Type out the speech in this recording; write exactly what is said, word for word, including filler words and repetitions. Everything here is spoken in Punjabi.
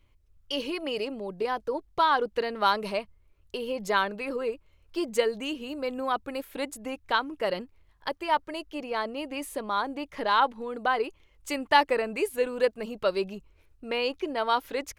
ਇਹ ਮੇਰੇ ਮੋਢਿਆਂ ਤੋਂ ਭਾਰ ਉਤਰਨ ਵਾਂਗ ਹੈ, ਇਹ ਜਾਣਦੇ ਹੋਏ ਕੀ ਜਲਦੀ ਹੀ ਮੈਨੂੰ ਆਪਣੇ ਫਰਿੱਜ ਦੇ ਕੰਮ ਕਰਨ ਅਤੇ ਆਪਣੇ ਕਰਿਆਨੇ ਦੇ ਸਮਾਨ ਦੇ ਖ਼ਰਾਬ ਹੋਣ ਬਾਰੇ ਚਿੰਤਾ ਕਰਨ ਦੀ ਜ਼ਰੂਰਤ ਨਹੀਂ ਪਵੇਗੀ। ਮੈਂ ਇੱਕ ਨਵਾਂ ਫਰਿੱਜ